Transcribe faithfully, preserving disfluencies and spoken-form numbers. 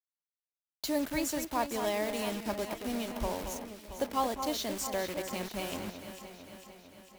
To increase his popularity in public opinion polls, the politicians started a campaign.